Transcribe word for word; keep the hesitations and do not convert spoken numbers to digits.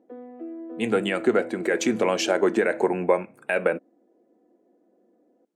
Mindannyian követtünk el csintalanságot gyerekkorunkban, ebben